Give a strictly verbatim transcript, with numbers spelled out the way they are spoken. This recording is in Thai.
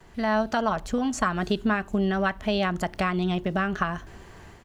แล้วตลอดช่วงสามอาทิตย์มาคุณนวัดพยายามจัดการยังไงไปบ้างคะ